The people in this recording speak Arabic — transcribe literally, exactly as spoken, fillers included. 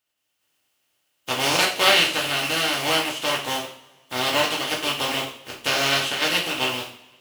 طب والله كويس، احنا عندنا هواية مشتركة اهو. انا برضو بحب البرمجة. انت شغال ايه في البرمجة؟